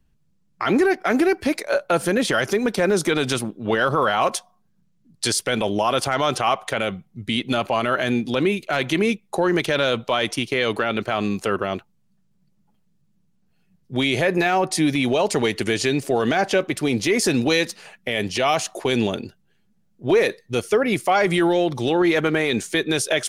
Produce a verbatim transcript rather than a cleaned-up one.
I'm gonna I'm gonna pick a, a finish here. I think McKenna's gonna just wear her out, just spend a lot of time on top, kind of beating up on her. And let me uh, give me Corey McKenna by T K O ground and pound in the third round. We head now to the welterweight division for a matchup between Jason Witt and Josh Quinlan. Witt, the thirty-five-year-old Glory M M A and fitness expert,